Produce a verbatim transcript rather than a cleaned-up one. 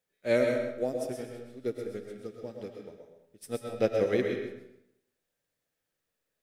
and one seventy-two dot seventy-two dot one dot one. It's not mandatory.